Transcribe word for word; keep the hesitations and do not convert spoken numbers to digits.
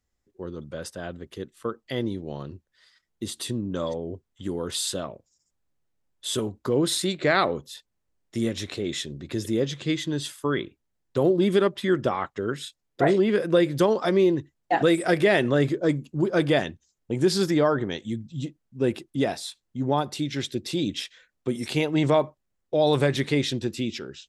or the best advocate for anyone is to know yourself. So go seek out the education, because the education is free. Don't leave it up to your doctors. Don't right. leave it like, don't, I mean, yes. like, again, like, again, like this is the argument. You, you like, yes, you want teachers to teach, but you can't leave up all of education to teachers.